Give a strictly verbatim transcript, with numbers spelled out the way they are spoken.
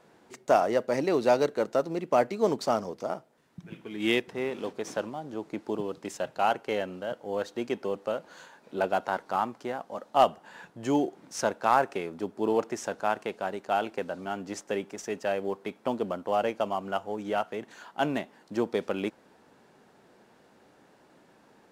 दिखता या पहले उजागर करता तो मेरी पार्टी को नुकसान होता। बिल्कुल, ये थे लोकेश शर्मा जो कि पूर्ववर्ती सरकार के अंदर ओएसडी के तौर पर लगातार काम किया और अब जो सरकार के जो पूर्ववर्ती सरकार के कार्यकाल के दरमियान जिस तरीके से चाहे वो टिकटों के बंटवारे का मामला हो या फिर अन्य जो पेपर लीक